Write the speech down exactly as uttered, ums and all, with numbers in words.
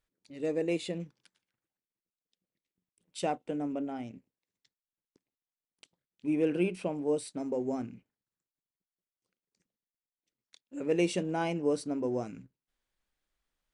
Revelation chapter number nine. We will read from verse number one. Revelation nine, verse number one.